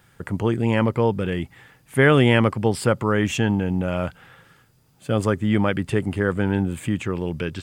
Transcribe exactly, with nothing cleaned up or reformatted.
completely amicable, but a fairly amicable separation, and uh, sounds like the U might be taking care of him into the future a little bit. Just